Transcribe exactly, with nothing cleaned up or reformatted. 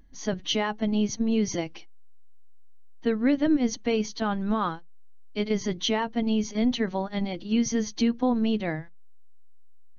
of Japanese music. The rhythm is based on ma. It is a Japanese interval and it uses duple meter.